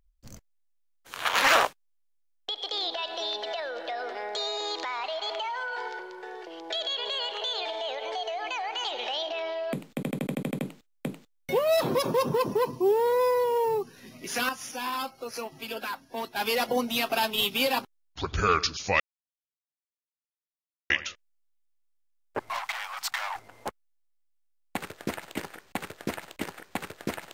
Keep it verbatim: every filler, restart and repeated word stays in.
Isso é um assalto, seu filho da puta. Vira a bundinha pra mim, vira. Prepare to fight.